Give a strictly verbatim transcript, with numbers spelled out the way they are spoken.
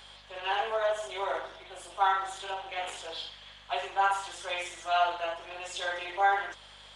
than anywhere else in Europe because the farmers stood up against it. I think that's disgrace as well, that the Minister of the Environment